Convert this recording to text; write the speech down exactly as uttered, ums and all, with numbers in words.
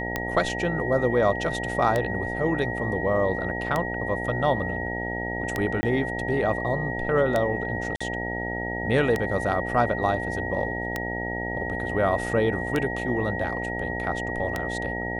question whether we are justified in withholding from the world an account of a phenomenon which we believe to be of unparalleled interest, merely because our private life is involved, or because we are afraid of ridicule and doubt being cast upon our statement.